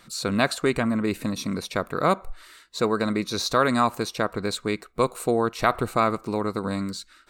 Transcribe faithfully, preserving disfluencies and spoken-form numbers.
So next week I'm going to be finishing this chapter up. So we're going to be just starting off this chapter this week, Book four, Chapter five of The Lord of the Rings.